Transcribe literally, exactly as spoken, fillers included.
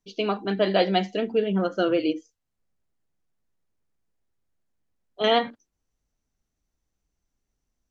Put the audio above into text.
gente tem uma mentalidade mais tranquila em relação à velhice. É,